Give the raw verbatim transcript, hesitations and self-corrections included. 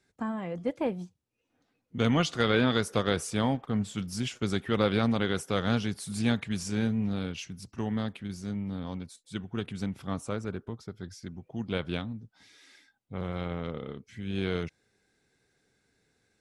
euh, de ta vie? Ben moi, je travaillais en restauration. Comme tu le dis, je faisais cuire la viande dans les restaurants. J'ai étudié en cuisine. Je suis diplômé en cuisine. On étudiait beaucoup la cuisine française à l'époque. Ça fait que c'est beaucoup de la viande. Euh, puis, euh,